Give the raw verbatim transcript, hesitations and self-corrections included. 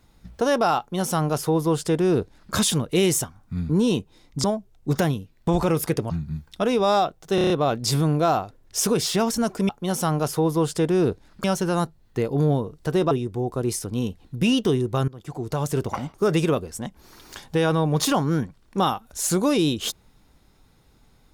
例えば皆さんが想像している歌手の A さんに、うん、その歌にボーカルをつけてもらう、うんうん、あるいは例えば自分がすごい幸せな組み皆さんが想像している組み合わせだなって思う、例えばというボーカリストに B というバンドの曲を歌わせるとかね、これができるわけですね。であのもちろんまあすごい